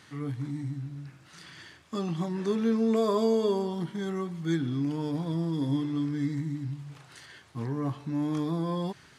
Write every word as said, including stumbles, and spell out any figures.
الرحيم الحمد لله رب العالمين الرحمن